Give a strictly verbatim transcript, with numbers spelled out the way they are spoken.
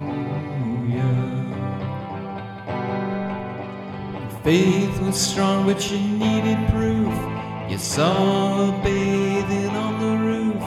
Faith was strong, but she needed proof. You saw her bathing on the roof.